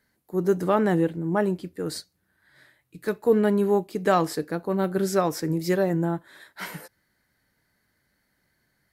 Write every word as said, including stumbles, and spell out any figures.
Года два, наверное, маленький пес. И как он на него кидался, как он огрызался, невзирая на